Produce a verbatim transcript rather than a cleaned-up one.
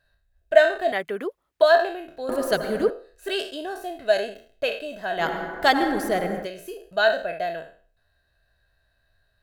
ప్రముఖ నటుడు, పార్లమెంట్ పూర్వ సభ్యుడు శ్రీ ఇనోసెంట్ వరీద్ ఠెక్కెథాలా కన్నుమూశారని తెలిసి బాధపడ్డాను.